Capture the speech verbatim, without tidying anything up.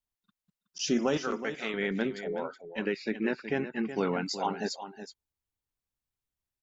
She later became a mentor and a significant influence on his